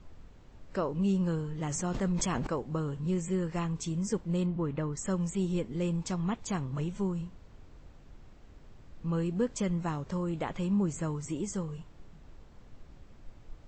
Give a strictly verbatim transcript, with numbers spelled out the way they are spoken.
Cậu nghi ngờ là do tâm trạng cậu bở như dưa gang chín rục nên buổi đầu sông Di hiện lên trong mắt chẳng mấy vui. Mới bước chân vào thôi đã thấy mùi dầu dĩ rồi.